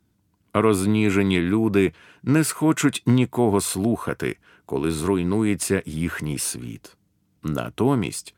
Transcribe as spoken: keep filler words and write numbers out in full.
Розніжені люди не схочуть нікого слухати, коли зруйнується їхній світ. Натомість